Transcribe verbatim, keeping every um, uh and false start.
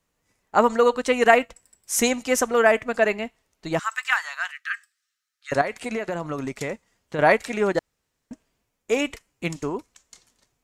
अब हम लोगों को चाहिए राइट, सेम केस हम लोग राइट में करेंगे, तो यहाँ पे क्या आ जाएगा रिटर्न, ये राइट के लिए अगर हम लोग लिखे तो राइट के लिए हो जाएगा एट इंटू